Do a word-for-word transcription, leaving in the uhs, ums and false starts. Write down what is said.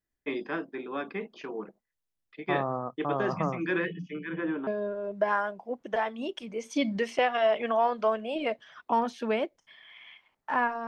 नहीं था, दिलवा के चोर। ठीक है, हाँ ये पता है हाँ इसकी हाँ। सिंगर है, सिंगर का जो नाम Euh, bah, un groupe d'amis qui décide de faire euh, une randonnée euh, en Suède. à